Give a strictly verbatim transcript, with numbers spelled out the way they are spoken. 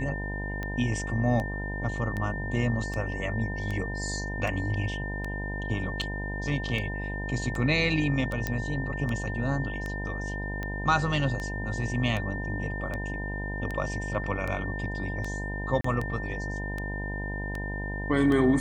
y es como la forma de demostrarle a mi Dios, Daniel, que lo quiero. Sí, que, que estoy con él y me parece bien porque me está ayudando, listo, todo así. Más o menos así. No sé si me hago entender para que lo puedas extrapolar a algo que tú digas. ¿Cómo lo podrías hacer? Pues me gusta.